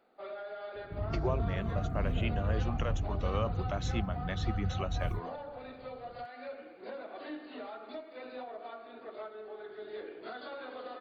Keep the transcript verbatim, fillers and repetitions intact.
Igualment, l'asparagina és un transportador de potassi i magnesi dins la cèl·lula.